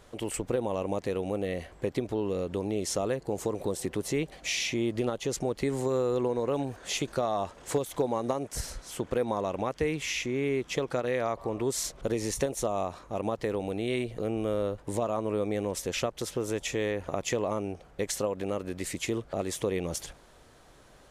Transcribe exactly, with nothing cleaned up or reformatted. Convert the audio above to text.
Comandantul Suprem al Armatei Române pe timpul domniei sale, conform Constituției, și din acest motiv îl onorăm și ca fost comandant suprem al armatei și cel care a condus rezistența Armatei României în vara anului o mie nouă sute șaptesprezece, acel an extraordinar de dificil al istoriei noastre.